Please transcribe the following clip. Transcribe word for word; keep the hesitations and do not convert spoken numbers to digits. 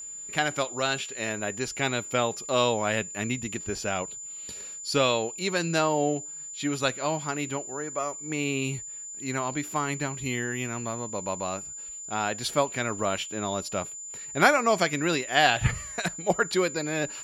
It kind of felt rushed, and I just kind of felt, oh, I had I need to get this out. So even though she was like, oh, honey, don't worry about me. You know, I'll be fine down here. You know, blah, blah, blah, blah, blah. Uh, I just felt kind of rushed and all that stuff. And I don't know if I can really add more to it than uh,